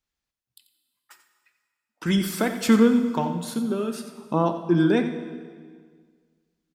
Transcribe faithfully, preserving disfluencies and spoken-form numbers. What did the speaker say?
Prefectural councillors are elected